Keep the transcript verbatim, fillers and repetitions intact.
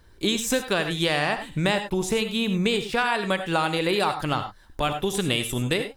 इस करियै में तुसें गी म्हेशा हैलमट लाने लेई आखनां, पर तुस नेईं सुनदे।